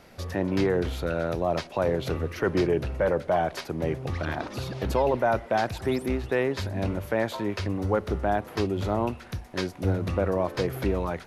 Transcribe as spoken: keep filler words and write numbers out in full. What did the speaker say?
ten years, uh, a lot of players have attributed better bats to maple bats. It's all about bat speed these days, and the faster you can whip the bat through the zone, is the better off they feel like